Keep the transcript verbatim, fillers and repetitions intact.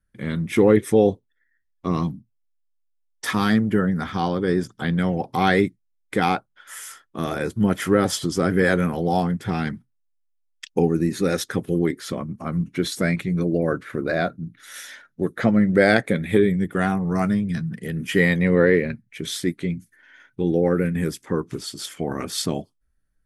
and joyful um, time during the holidays. I know I got uh, as much rest as I've had in a long time over these last couple of weeks. So I'm, I'm just thanking the Lord for that. And we're coming back and hitting the ground running and in January and just seeking the Lord and his purposes for us. So